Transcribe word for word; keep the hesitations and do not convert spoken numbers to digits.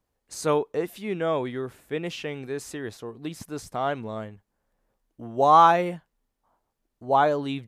So if you know you're finishing this series, or at least this timeline, why why leave